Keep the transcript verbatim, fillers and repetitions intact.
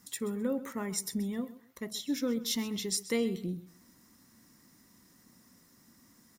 to a low-priced meal that usually changes daily.